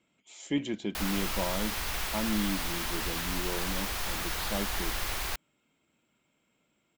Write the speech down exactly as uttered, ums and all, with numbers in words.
fidgeted nearby, uneasy with their new owner and excited.